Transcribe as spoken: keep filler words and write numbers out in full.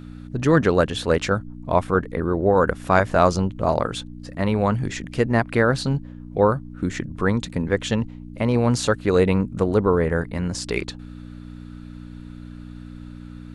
The Georgia legislature offered a reward of five thousand dollars to anyone who should kidnap Garrison or who should bring to conviction anyone circulating the Liberator in the state.